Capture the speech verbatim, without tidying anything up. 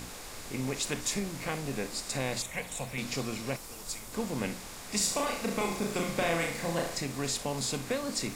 in which the two candidates tear strips off each other's records in government, despite the both of them bearing collective responsibility